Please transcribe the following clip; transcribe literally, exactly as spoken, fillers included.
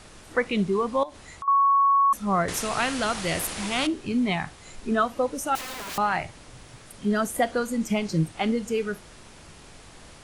freaking doable. It's hard. So I love this. Hang in there. You know, focus on why. You know, set those intentions. End of day